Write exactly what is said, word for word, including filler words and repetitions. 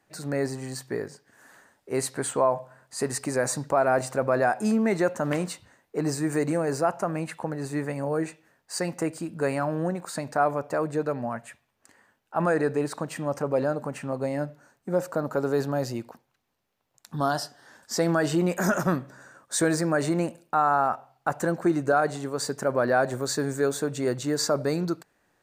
meses de despesa. Esse pessoal, se eles quisessem parar de trabalhar imediatamente, eles viveriam exatamente como eles vivem hoje, sem ter que ganhar um único centavo até o dia da morte. A maioria deles continua trabalhando, continua ganhando e vai ficando cada vez mais rico. Mas, você imagine, os senhores imaginem a, a tranquilidade de você trabalhar, de você viver o seu dia a dia sabendo